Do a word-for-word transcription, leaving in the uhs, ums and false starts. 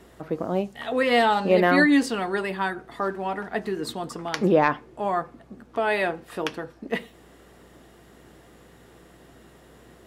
frequently. Well, you if know? you're using a really hard, hard water, I do this once a month. Yeah. Or buy a filter.